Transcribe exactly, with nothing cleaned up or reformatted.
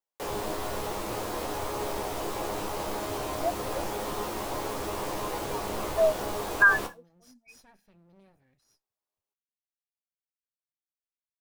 Surfing maneuvers.